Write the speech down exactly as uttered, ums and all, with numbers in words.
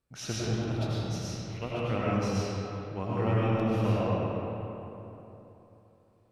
Simple buttons, flat grass, one rabbit fell.